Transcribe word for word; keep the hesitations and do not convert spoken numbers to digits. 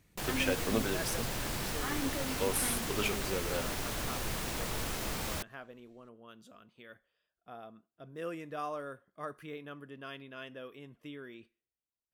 Bir şey bunu bilirsin. Olsun. Bu da çok güzel ya. Have any one-on-ones on here. Um, a million dollar R P A number to ninety-nine though, in theory,